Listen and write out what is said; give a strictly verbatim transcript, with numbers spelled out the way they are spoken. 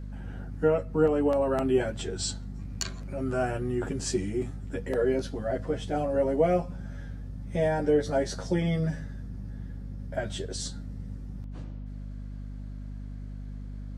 really well around the edges. And then you can see the areas where I push down really well, and there's nice clean edges.